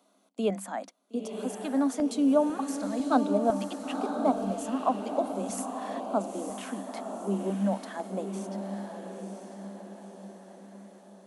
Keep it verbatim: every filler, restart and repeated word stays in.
the inside. It has given us into your master. The handling of the intricate mechanism of the office has been a treat we would not have missed.